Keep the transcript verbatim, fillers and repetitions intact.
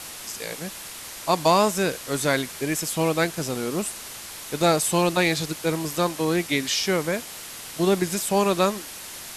yani. Ama bazı özellikleri ise sonradan kazanıyoruz. Ya da sonradan yaşadıklarımızdan dolayı gelişiyor ve bu da bizi sonradan